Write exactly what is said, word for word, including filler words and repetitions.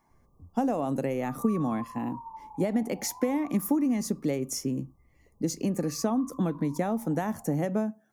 Hallo Andrea, goedemorgen. Jij bent expert in voeding en suppletie. Dus interessant om het met jou vandaag te hebben